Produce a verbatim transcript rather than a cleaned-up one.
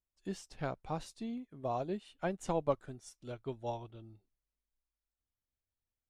Ist Herr Pasti wahrlich ein Zauberkünstler geworden?